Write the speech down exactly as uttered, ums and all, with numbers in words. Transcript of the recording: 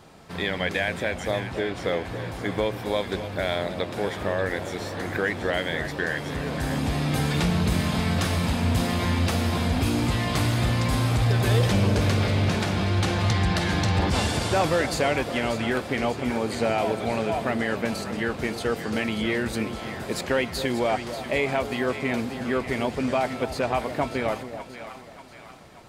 You know, my dad's had some too, so we both love the, uh, the Porsche car, and it's just a great driving experience. I'm very excited. You know, the European Open was uh, was one of the premier events in the European Surf for many years, and it's great to uh, a have the European European Open back, but to have a company like